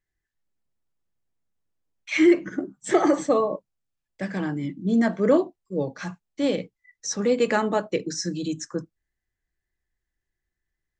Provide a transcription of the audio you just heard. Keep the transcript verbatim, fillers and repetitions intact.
結構、そうそう。だからね、みんなブロックを買って、それで頑張って薄切り作っ